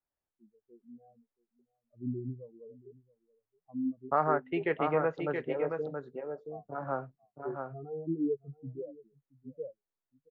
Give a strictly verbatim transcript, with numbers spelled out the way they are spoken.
जैसे मैं अभी ले नहीं पाऊंगा वैसे, हम मतलब हाँ हाँ एक दो ठीक है हाँ ठीक है हाँ मैं समझ ठीक है गया ठीक है मैं वैसे। समझ गया वैसे। हाँ हाँ हाँ तो हाँ। खाना में ये सब चीजें आती है, ठीक है।